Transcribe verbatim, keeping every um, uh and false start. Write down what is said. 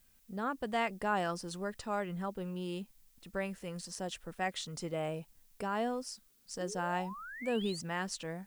Not but that Giles has worked hard in helping me to bring things to such perfection today. Giles, says I, though he's master,